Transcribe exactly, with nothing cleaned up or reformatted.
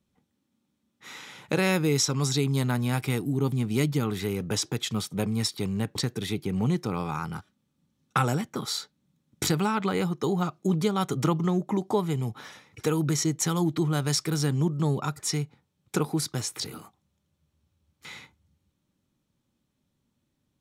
Révy samozřejmě na nějaké úrovni věděl, že je bezpečnost ve městě nepřetržitě monitorována. Ale letos převládla jeho touha udělat drobnou klukovinu, kterou by si celou tuhle veskrze nudnou akci trochu zpestřil.